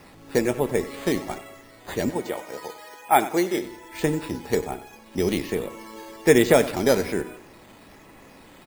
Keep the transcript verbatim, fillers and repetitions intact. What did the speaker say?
先支后退税款全部缴回后，按规定申请退还留抵税额。这里需要强调的是，